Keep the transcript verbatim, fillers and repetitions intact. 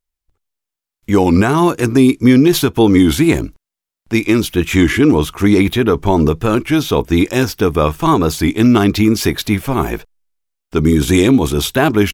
You're now in the Municipal Museum. The institution was created upon the purchase of the Estever Pharmacy in nineteen sixty-five. The museum was established